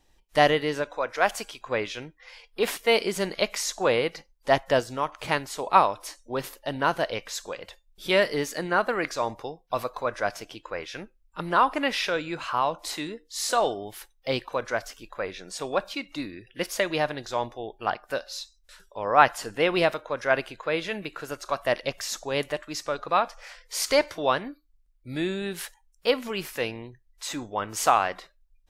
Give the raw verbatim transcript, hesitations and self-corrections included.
that it is a quadratic equation if there is an x squared that does not cancel out with another x squared. Here is another example of a quadratic equation. I'm now going to show you how to solve a quadratic equation. So what you do, let's say we have an example like this. Alright, so there we have a quadratic equation because it's got that x squared that we spoke about. Step one, move everything to one side.